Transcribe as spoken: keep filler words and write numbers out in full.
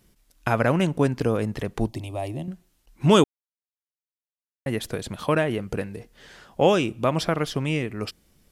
¿Habrá un encuentro entre Putin y Biden? Muy bueno. Y esto es Mejora y Emprende. Hoy vamos a resumir los